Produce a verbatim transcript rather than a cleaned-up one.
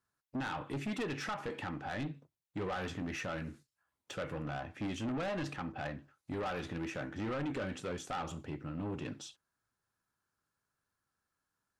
Now, if you did a traffic campaign, your ad is going to be shown to everyone there. If you use an awareness campaign, your ad is going to be shown because you're only going to those thousand people in an audience.